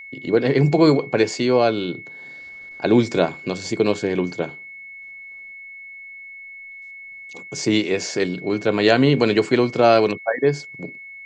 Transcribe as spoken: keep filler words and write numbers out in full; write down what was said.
Y, y bueno, es un poco igual- parecido al, al Ultra. No sé si conoces el Ultra. Sí, es el Ultra Miami. Bueno, yo fui al Ultra de Buenos Aires.